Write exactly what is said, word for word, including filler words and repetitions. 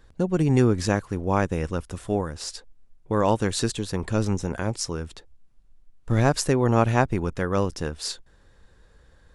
Nobody knew exactly why they had left the forest, where all their sisters and cousins and aunts lived. Perhaps they were not happy with their relatives.